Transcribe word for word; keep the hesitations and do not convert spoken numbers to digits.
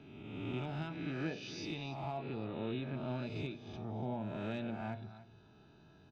You don't have to be rich, skinny, popular, or even own a cake to perform a random act